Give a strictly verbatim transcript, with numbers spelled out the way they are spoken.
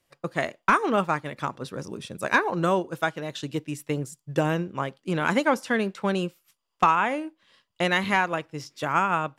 okay, I don't know if I can accomplish resolutions. Like, I don't know if I can actually get these things done. Like, you know, I think I was turning twenty-five and I had like this job